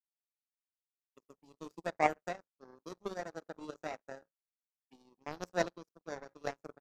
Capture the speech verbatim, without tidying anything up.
तो ये तो इसी का पार्ट था। तो एक भी अगर कभी ऐसा आता है कि माइनस वाले केस में क्या होगा, तो ये आंसर